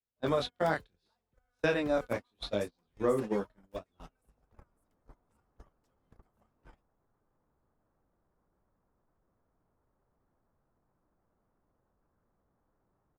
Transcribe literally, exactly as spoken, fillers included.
They must practice setting up exercises, road work, and whatnot.